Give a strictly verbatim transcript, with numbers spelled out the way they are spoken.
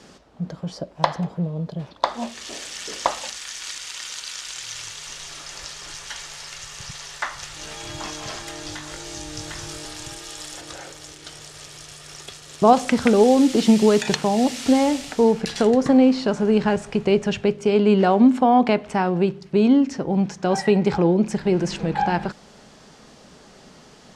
Want er is nog een andere. Ja. Was sich lohnt, ist einen guten Fond zu nehmen, der versoßen ist. Also es gibt jetzt so spezielle Lammfond, gibt es auch wild und das finde ich lohnt sich, weil das schmeckt einfach.